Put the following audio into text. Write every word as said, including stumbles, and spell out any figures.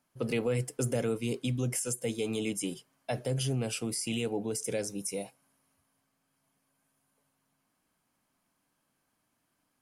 подрывает здоровье и благосостояние людей, а также наши усилия в области развития.